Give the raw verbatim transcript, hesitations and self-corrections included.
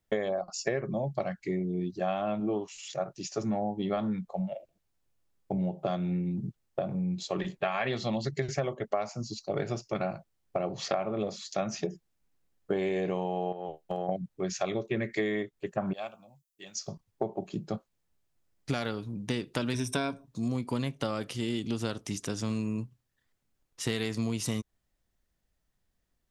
eh, hacer, ¿no? Para que ya los artistas no vivan como, como tan, tan solitarios o no sé qué sea lo que pasa en sus cabezas para, para abusar de las sustancias, pero pues algo tiene que, que cambiar, ¿no? Pienso, poco a poquito. Claro, de, tal vez está muy conectado a que los artistas son seres muy sensibles